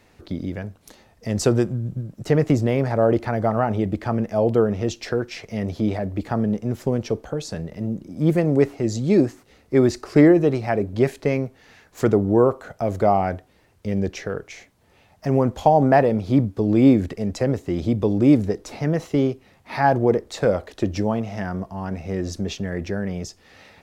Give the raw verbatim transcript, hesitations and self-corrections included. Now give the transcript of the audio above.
even. And so the, Timothy's name had already kind of gone around. He had become an elder in his church, and he had become an influential person. And even with his youth, it was clear that he had a gifting for the work of God in the church. And when Paul met him, he believed in Timothy. He believed that Timothy had what it took to join him on his missionary journeys.